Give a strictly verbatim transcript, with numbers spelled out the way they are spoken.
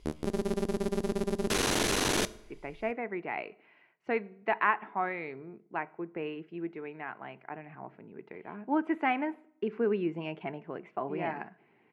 if they shave every day. So the at home, like, would be if you were doing that, like, I don't know how often you would do that. Well, it's the same as if we were using a chemical exfoliant. Yeah.